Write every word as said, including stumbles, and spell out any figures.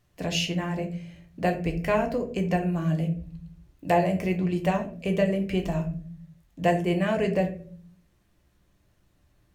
trascinare dal peccato e dal male, dalla incredulità e dall'impietà, dal denaro e dal